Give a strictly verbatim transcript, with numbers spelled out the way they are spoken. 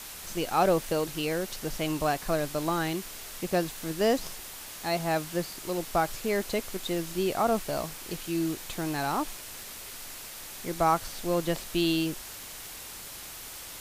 the auto-filled here to the same black color as the line, because for this, I have this little box here ticked, which is the autofill. If you turn that off, your box will just be